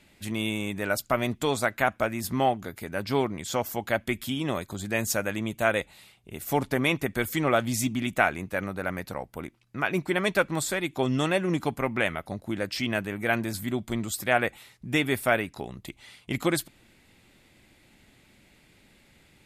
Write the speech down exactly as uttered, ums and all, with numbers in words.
della spaventosa cappa di smog che da giorni soffoca Pechino e così densa da limitare eh, fortemente perfino la visibilità all'interno della metropoli. Ma l'inquinamento atmosferico non è l'unico problema con cui la Cina del grande sviluppo industriale deve fare i conti. Il corrispondente